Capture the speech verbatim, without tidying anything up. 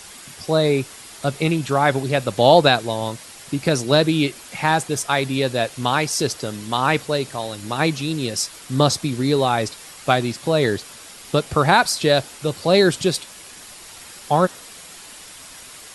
play of any drive where we had the ball that long, because Lebby has this idea that my system, my play calling, my genius must be realized by these players. But perhaps, Jeff, the players just aren't